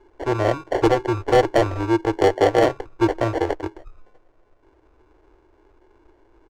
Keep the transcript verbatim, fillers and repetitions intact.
Zunen, zurekin zertan egiteko gogoak pizten zaizkit.